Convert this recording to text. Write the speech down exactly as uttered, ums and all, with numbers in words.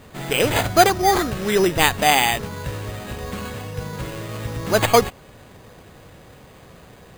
but it wasn't really that bad. Let's hope